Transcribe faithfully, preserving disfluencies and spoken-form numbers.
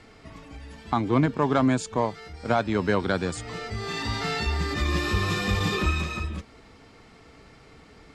Anglone programesko, Radio Beogradesko.